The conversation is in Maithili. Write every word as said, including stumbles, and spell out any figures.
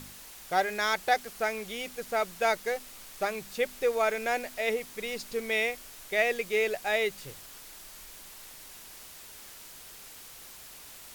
कर्नाटक सङ्गीत शब्दक संक्षिप्त वर्णन एहि पृष्ठमे कयल गेल अछि।